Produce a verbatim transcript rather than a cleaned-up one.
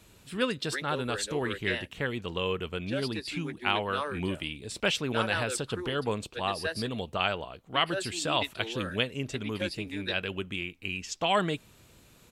There's really just not enough story here to carry the load of a nearly two-hour movie, especially one that has such a bare-bones plot with minimal dialogue. Roberts herself actually went into the movie thinking that it would be a star-making